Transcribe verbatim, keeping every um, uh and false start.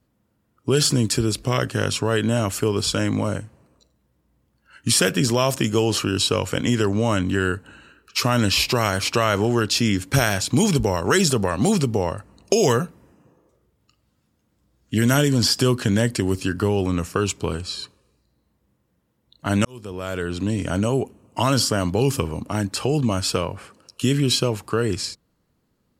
listening to this podcast right now feel the same way. You set these lofty goals for yourself, and either one, you're trying to strive, strive, overachieve, pass, move the bar, raise the bar, move the bar, or you're not even still connected with your goal in the first place. I know the latter is me. I know, honestly, I'm both of them. I told myself, give yourself grace.